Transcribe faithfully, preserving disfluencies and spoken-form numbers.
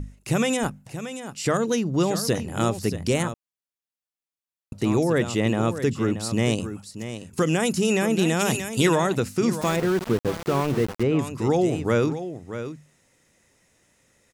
Coming up, coming up, Charlie Wilson Charlie of Wilson The Gap. The origin, the origin of the group's, of name. The group's name. From nineteen ninety-nine, From here are the Foo Fighters with a song that Dave Grohl wrote.